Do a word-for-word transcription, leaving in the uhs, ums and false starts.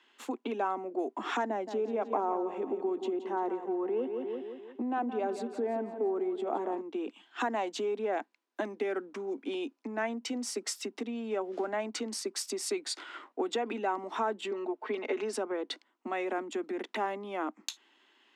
fuɗɗi laamugo ha Nigeria ɓaawo heɓugo jeytaare hoore. Nnamdi Azikiwe on hoorejo arande ha Nigeria nder duuɓi nineteen sixty-three yahugo nineteen sixty-six. O jaɓi laamu ha jungo Queen Elizabeth Mairamjo Birtaniya.